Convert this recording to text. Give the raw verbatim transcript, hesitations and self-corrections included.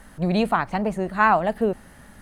อยู่ดีฝากฉันไปซื้อข้าวแล้วคือ